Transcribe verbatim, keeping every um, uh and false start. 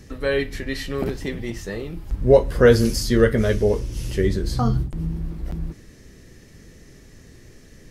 A very traditional nativity scene. What presents do you reckon they bought Jesus? Oh.